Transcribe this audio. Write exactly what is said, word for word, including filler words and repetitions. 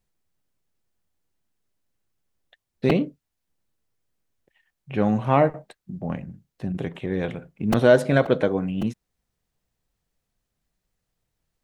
¿Sí? John Hart, bueno, tendré que verla. ¿Y no sabes quién la protagoniza?